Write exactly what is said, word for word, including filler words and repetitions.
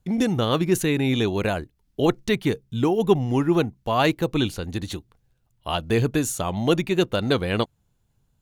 Indian നാവികസേനയിലെ ഒരാൾ ഒറ്റയ്ക്ക് ലോകം മുഴുവൻ പായ്ക്കപ്പലിൽ സഞ്ചരിച്ചു. അദ്ദേഹത്തെ സമ്മതിക്കുക തന്നെ വേണം!